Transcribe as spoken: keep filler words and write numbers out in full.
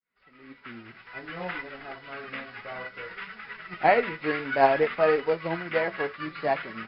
I know I'm gonna have my own about it. I had a dream about it, but it was only there for a few seconds.